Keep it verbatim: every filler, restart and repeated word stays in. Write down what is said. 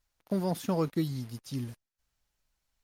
Convention recueillie, dit-il.